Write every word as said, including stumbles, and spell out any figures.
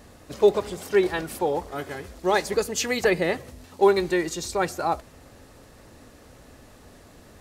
There's pork options three and four. Okay. Right, so we've got some chorizo here. All I'm going to do is just slice that up.